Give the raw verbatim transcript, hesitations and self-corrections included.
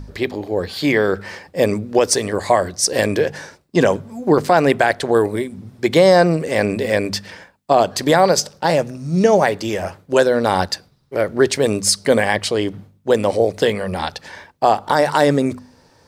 people who are here and what's in your hearts. And, uh, you know, we're finally back to where we began. And, and uh, to be honest, I have no idea whether or not uh, Richmond's going to actually win the whole thing or not. Uh, I, I am